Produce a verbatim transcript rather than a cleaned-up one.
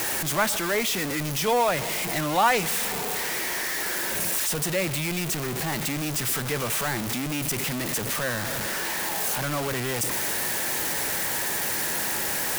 restoration and joy and life. So today, do you need to repent? Do you need to forgive a friend? Do you need to commit to prayer? I don't know what it is.